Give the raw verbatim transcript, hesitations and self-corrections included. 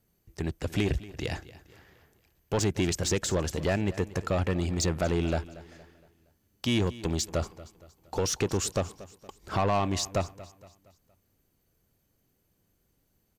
flirttiä, positiivista seksuaalista jännitettä kahden ihmisen välillä, kiihottumista, kosketusta, halaamista,